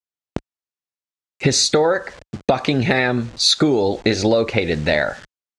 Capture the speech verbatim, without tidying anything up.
Historic Buckingham School is located there.